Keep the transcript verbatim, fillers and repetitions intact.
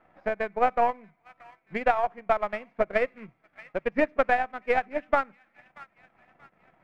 seit ein paar Tagen wieder auch im Parlament vertreten. Der Bezirksparteiobmann Gerhard Hirschmann